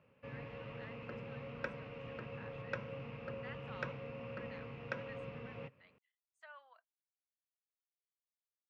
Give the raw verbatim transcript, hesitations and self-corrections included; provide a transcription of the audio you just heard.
That's all for now for this for my weird thing. So